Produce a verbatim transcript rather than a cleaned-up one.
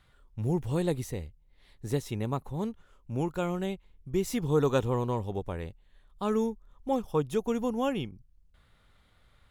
মোৰ ভয় লাগিছে যে চিনেমাখন মোৰ কাৰণে বেছি ভয়লগা ধৰণৰ হ'ব পাৰে আৰু মই সহ্য কৰিব নোৱাৰিম।